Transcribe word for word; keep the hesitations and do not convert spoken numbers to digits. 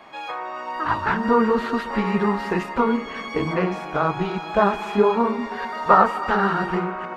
Ahogando los suspiros estoy en esta habitación. Basta de